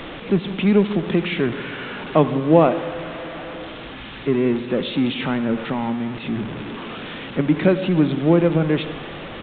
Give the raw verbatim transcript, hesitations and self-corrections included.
This beautiful picture of what it is that she is trying to draw him into. And because he was void of understanding,